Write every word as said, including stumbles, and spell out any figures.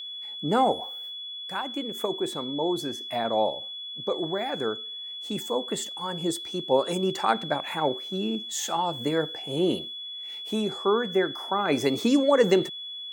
No, God didn't focus on Moses at all, but rather he focused on his people, and he talked about how he saw their pain. He heard their cries, and he wanted them to